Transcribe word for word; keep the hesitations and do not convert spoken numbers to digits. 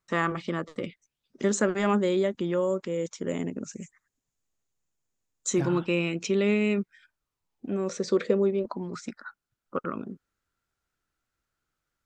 O sea, imagínate. Él sabía más de ella que yo, que es chilena, que no sé qué. Sí, como Ya. que en Chile no se surge muy bien con música, por lo menos.